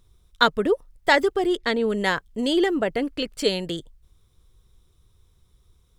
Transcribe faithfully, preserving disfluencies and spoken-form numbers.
అప్పుడు తదుపరి అని ఉన్న నీలం బటన్ క్లిక్ చేయండి.